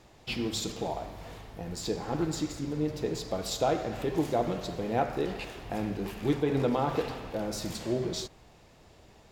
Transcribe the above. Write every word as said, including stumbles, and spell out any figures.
issue of supply. And it's said one hundred sixty million tests. Both state and federal governments have been out there, and we've been in the market uh, since August.